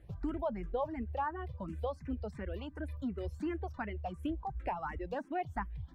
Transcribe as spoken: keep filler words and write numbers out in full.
Turbo de doble entrada con dos punto cero litros y doscientos cuarenta y cinco caballos de fuerza.